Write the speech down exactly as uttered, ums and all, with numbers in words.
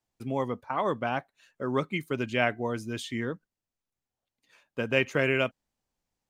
more of a power back, a rookie for the Jaguars this year that they traded up